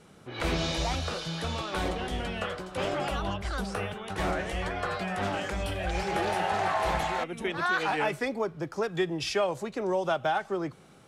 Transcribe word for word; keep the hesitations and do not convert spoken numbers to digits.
Thank you. Come on. Between the two of you. I, I think what the clip didn't show, if we can roll that back really